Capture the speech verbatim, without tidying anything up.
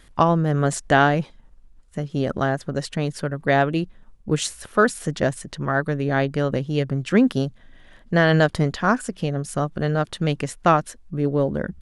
"All men must die," said he at last, with a strange sort of gravity, which first suggested to Margaret the idea that he had been drinking, not enough to intoxicate himself, but enough to make his thoughts bewildered.